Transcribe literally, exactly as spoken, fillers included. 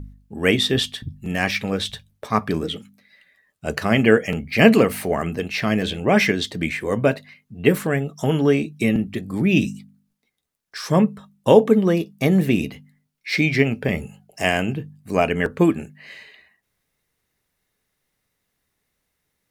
racist nationalist populism. A kinder and gentler form than China's and Russia's, to be sure, but differing only in degree. Trump openly envied Xi Jinping and Vladimir Putin.